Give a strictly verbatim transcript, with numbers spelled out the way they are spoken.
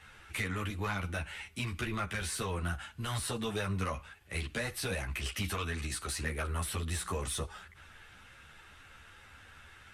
che lo riguarda in prima persona, non so dove andrò, e il pezzo e anche il titolo del disco si lega al nostro discorso.